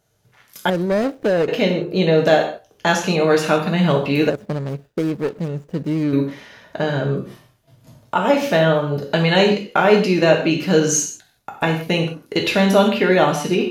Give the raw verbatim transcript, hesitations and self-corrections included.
I love the can, you know, that asking yours, how can I help you? That's one of my favorite things to do. Um, I found, I mean, I, I do that because I think it turns on curiosity.